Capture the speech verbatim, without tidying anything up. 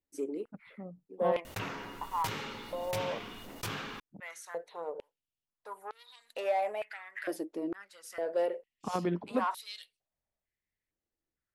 Easily, but हाँ तो वैसा था वो। तो वो हम एआई में काउंट कर सकते हैं ना, जैसे अगर हाँ बिल्कुल या फिर